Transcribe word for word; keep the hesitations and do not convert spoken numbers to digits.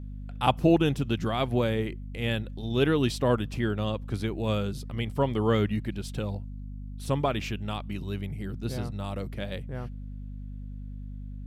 I pulled into the driveway and literally started tearing up because it was, I mean, from the road, you could just tell somebody should not be living here. This yeah. is not okay. Yeah.